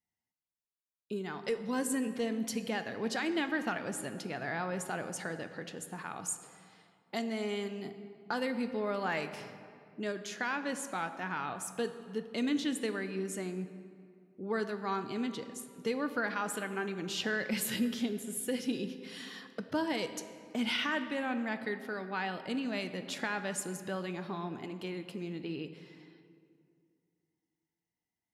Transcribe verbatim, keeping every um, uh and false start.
you know, it wasn't them together, which I never thought it was them together. I always thought it was her that purchased the house. And then other people were like, no, Travis bought the house, but the images they were using were the wrong images. They were for a house that I'm not even sure is in Kansas City, but it had been on record for a while anyway that Travis was building a home in a gated community